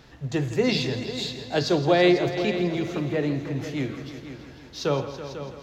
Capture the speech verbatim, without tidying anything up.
divisions as a way of keeping you from getting confused. So